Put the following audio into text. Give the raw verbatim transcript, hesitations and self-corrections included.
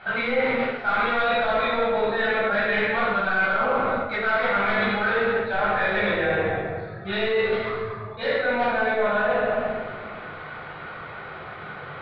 सामने वाले कॉपी को बोलते हैं मैं पहले रेट मत बताया करो कि ताकि हमें भी थोड़े चार पहले मिल जाए। ये एक नंबर आने वाला है।